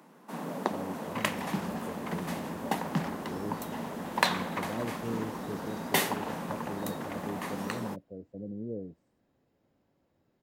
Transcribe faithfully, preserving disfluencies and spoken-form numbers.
For so many years.